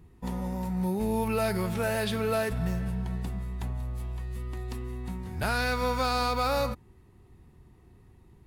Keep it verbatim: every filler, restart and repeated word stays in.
Move like a flash of lightning, knife of our